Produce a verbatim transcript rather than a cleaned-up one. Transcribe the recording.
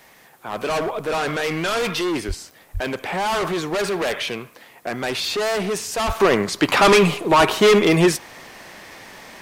uh, that, I, that I may know Jesus and the power of his resurrection and may share his sufferings, becoming like him in his